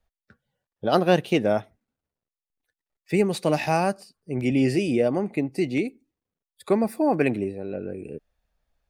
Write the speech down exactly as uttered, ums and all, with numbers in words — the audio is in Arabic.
الآن غير كذا في مصطلحات إنجليزية ممكن تجي تكون مفهومة بالإنجليزي ال ال